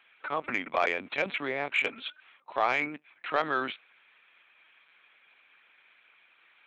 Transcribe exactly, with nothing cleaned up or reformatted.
accompanied by intense reactions, crying, tremors,